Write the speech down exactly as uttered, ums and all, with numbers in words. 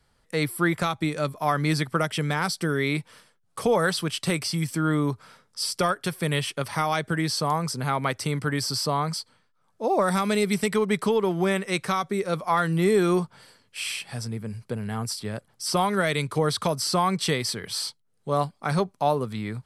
a free copy of our Music Production Mastery course, which takes you through start to finish of how I produce songs and how my team produces songs. Or how many of you think it would be cool to win a copy of our new, shh, hasn't even been announced yet, songwriting course called Song Chasers? Well, I hope all of you